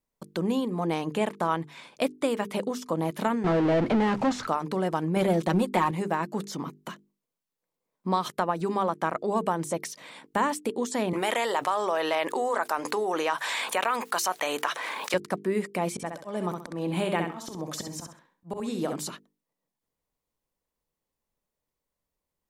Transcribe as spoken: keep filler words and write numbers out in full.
niin moneen kertaan, etteivät he uskoneet rannoilleen enää koskaan tulevan mereltä mitään hyvää kutsumatta. Mahtava jumalatar Uobanseks päästi usein merellä valloilleen uurakan tuulia ja rankkasateita, jotka pyyhkäisivät olemattomiin heidän asumuksensa, Boionsa.